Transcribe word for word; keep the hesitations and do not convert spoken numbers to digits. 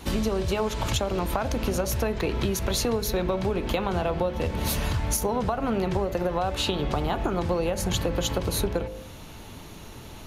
Видела девушку в черном фартуке за стойкой и спросила у своей бабули, кем она работает. Слово бармен мне было тогда вообще непонятно, но было ясно, что это что-то супер